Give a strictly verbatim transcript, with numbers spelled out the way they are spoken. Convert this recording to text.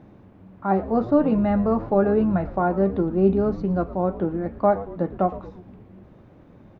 I also remember following my father to Radio Singapore to record the talks